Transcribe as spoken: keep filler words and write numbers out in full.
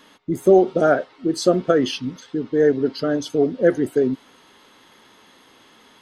He thought that, with some patience, he'd be able to transform everything.